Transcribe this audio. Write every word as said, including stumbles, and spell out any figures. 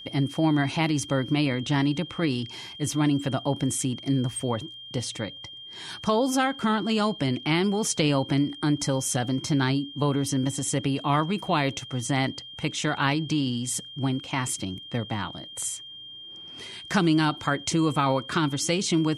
And former Hattiesburg Mayor Johnny Dupree is running for the open seat in the fourth District. Polls are currently open and will stay open until seven tonight. Voters in Mississippi are required to present picture I Ds when casting their ballots. Coming up, part two of our conversation with